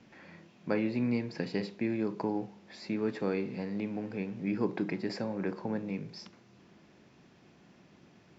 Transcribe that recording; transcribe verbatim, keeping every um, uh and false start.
By using Names such as Phey Yew Kok Siva Choy and Lim Boon Heng We Hope to capture Some of The Common Names